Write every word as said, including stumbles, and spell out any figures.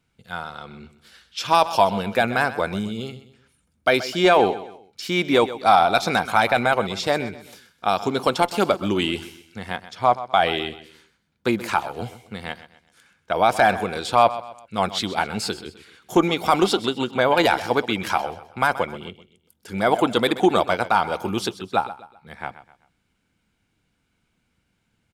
ชอบของเหมือนกันมากกว่านี้ไปเที่ยวที่เดียวลักษณะคล้ายกันมากกว่านี้เช่นคุณเป็นคนชอบเที่ยวแบบลุยนะฮะชอบไปปีนเขานะฮะแต่ว่าแฟนคุณอาจจะชอบนอนชิลอ่านหนังสือคุณมีความรู้สึกลึกๆไหมว่าอยากให้เขาไปปีนเขามากกว่านี้ถึงแม้ว่าคุณจะไม่ได้พูดออกไปก็ตามแต่คุณรู้สึกหรือเปล่านะครับ